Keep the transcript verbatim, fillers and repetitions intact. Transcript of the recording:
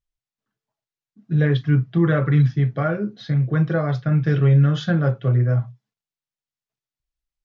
La estructura principal se encuentra bastante ruinosa en la actualidad.